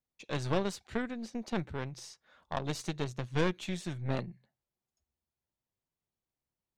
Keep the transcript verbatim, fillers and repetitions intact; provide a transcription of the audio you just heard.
as well as prudence and temperance, are listed as the virtues of men.